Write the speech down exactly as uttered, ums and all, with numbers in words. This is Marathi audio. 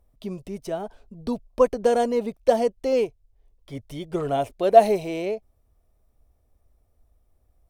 किंमतीच्या दुप्पट दराने विकताहेत ते. किती घृणास्पद आहे हे.